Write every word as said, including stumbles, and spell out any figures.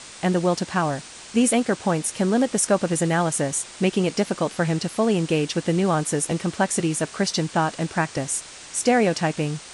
and the will to power. These anchor points can limit the scope of his analysis, making it difficult for him to fully engage with the nuances and complexities of Christian thought and practice. Stereotyping.